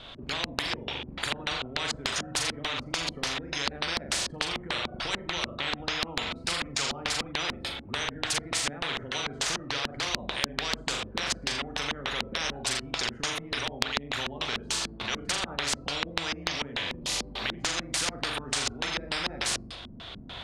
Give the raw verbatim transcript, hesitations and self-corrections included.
Bob Beal coming out and watch the crew take on teams from Liga M X, Toluca, Puebla, and Leon starting July twenty-ninth. Grab your tickets now at Columbus Crew dot com and watch the best in North America battle to keep the trophy at home in Columbus. No ties, only wins. Major League Soccer versus Liga M X.